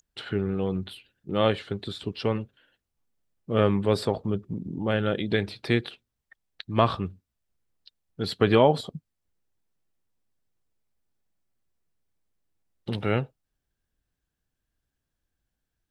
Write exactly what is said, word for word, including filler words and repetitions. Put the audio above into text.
fühlen und ja, ich finde, das tut schon ähm, was auch mit meiner Identität machen. Ist bei dir auch so? Okay.